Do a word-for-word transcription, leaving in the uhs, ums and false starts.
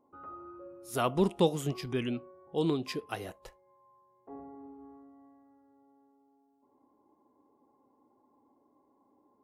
Zabur to'qqizinchi bölüm onuncu ayat.